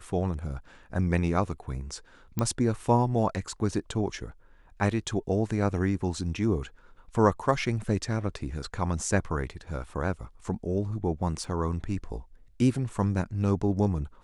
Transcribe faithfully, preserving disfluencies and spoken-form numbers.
befallen her and many other queens must be a far more exquisite torture, added to all the other evils endured, for a crushing fatality has come and separated her forever from all who were once her own people, even from that noble woman